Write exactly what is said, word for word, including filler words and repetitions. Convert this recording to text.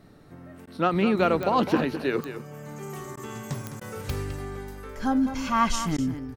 It's not me you got to apologize to. Compassion.